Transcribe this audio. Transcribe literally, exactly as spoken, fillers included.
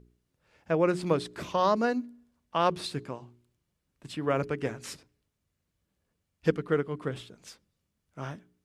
And what is the most common obstacle that you run up against? Hypocritical Christians, right?